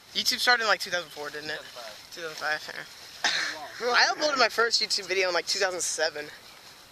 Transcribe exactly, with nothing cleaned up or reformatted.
YouTube started in like two thousand four, didn't it? two thousand five. two thousand five, yeah. I uploaded my first YouTube video in like two thousand seven.